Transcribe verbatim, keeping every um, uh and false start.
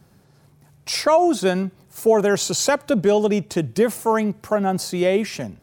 chosen for their susceptibility to differing pronunciation.